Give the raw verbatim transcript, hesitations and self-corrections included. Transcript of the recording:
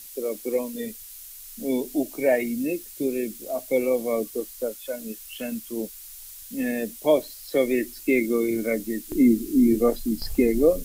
obrony Ukrainy, który apelował o dostarczanie sprzętu postsowieckiego i, radziec- i, i rosyjskiego.